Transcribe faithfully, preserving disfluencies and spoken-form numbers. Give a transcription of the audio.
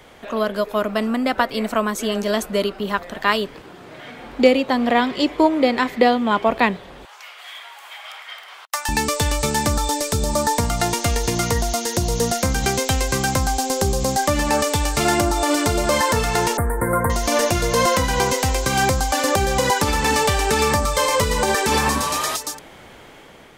Keluarga korban mendapat informasi yang jelas dari pihak terkait. Dari Tangerang, Ipung dan Afdal melaporkan.